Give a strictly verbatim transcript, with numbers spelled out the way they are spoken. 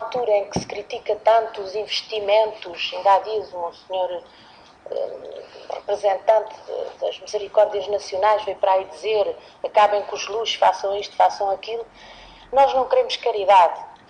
Na altura em que se critica tanto os investimentos, ainda há dias um senhor representante das Misericórdias Nacionais veio para aí dizer acabem com os luxos, façam isto, façam aquilo. Nós não queremos caridade,